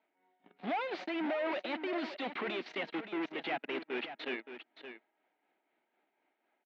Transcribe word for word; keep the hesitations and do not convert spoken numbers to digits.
One scene though, Anthony was still pretty obsessed with food in the Japanese version too.